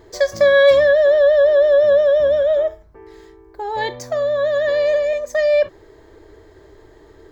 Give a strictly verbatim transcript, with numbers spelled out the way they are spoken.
Just to you, good tidings we